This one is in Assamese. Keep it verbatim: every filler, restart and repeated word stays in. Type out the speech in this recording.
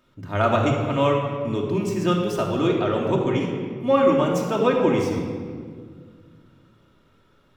ধাৰাবাহিকখনৰ নতুন ছিজনটো চাবলৈ আৰম্ভ কৰি মই ৰোমাঞ্চিত হৈ পৰিছোঁ!